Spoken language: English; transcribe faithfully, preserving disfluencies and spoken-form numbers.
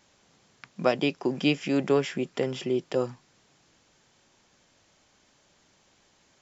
but they could give you those returns later